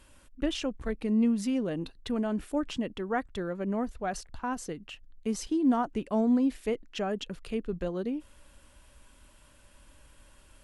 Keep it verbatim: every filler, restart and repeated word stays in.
Bishopric in New Zealand to an unfortunate director of a Northwest Passage. Is he not the only fit judge of capability?